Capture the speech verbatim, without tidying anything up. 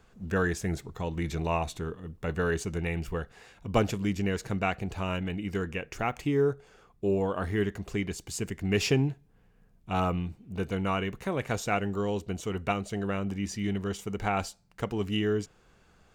various things that were called Legion Lost, or, or by various other names, where a bunch of Legionnaires come back in time and either get trapped here or are here to complete a specific mission um, that they're not able, kind of like how Saturn Girl has been sort of bouncing around the D C universe for the past couple of years.